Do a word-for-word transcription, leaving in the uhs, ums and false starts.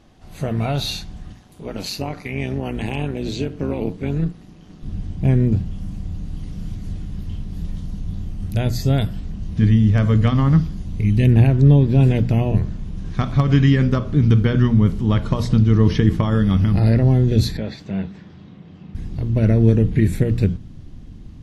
from us with a stocking in one hand, a zipper open, and that's that. Did he have a gun on him? He didn't have no gun at all. How, how did he end up in the bedroom with Lacoste and Durocher firing on him? I don't want to discuss that, but I would have preferred to